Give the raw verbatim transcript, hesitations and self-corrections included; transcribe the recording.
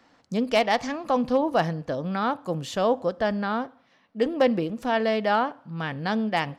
Những kẻ đã thắng con thú và hình tượng nó cùng số của tên nó đứng bên biển pha lê đó mà nâng đàn